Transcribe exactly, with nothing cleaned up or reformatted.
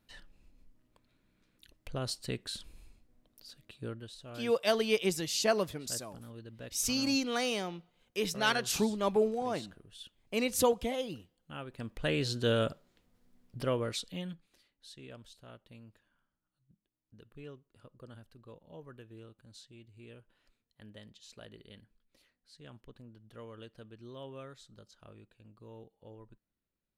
Plastics. Secure the side. Ezekiel Elliott is a shell of himself. CeeDee Lamb is not a true number one. And it's okay. Now we can place the drawers in. See, I'm starting the wheel. Gonna have to go over the wheel. You can see it here. And then just slide it in. See, I'm putting the drawer a little bit lower. So that's how you can go over.